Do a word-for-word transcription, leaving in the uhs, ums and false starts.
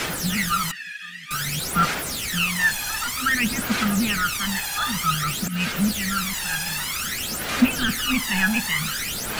Ma meidän keskustelun vieras tänne Antoniaksi, niin miten on ollut? Milloin, missä ja miten?